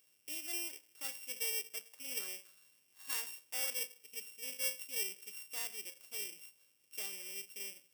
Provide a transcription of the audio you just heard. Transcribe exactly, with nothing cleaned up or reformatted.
Even President Aquino has ordered his legal team to study the claims generating